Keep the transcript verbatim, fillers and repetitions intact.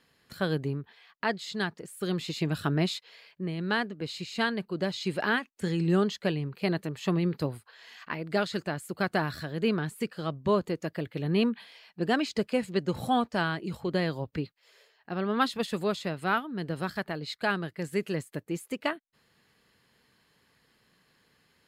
חרדים עד שנת עשרים שישים וחמש נעמד ב-שישה נקודה שבע טריליון שקלים. כן, אתם שומעים טוב. האתגר של תעסוקת החרדים מעסיק רבות את הכלכלנים, וגם משתקף בדוחות האיחוד האירופי. אבל ממש בשבוע שעבר מדווחת הלשכה המרכזית לסטטיסטיקה,